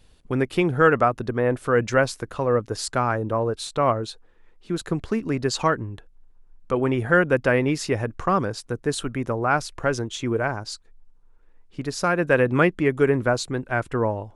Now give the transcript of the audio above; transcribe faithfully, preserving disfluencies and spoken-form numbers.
When the king heard about the demand for a dress the color of the sky and all its stars, he was completely disheartened. But when he heard that Dionysia had promised that this would be the last present she would ask, he decided that it might be a good investment after all.